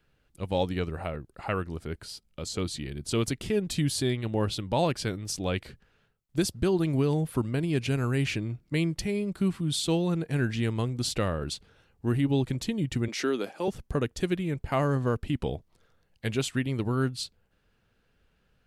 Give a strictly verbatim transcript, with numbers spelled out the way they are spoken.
of all the other hier- hieroglyphics associated. So it's akin to saying a more symbolic sentence like, "This building will, for many a generation, maintain Khufu's soul and energy among the stars, where he will continue to ensure the health, productivity, and power of our people." And just reading the words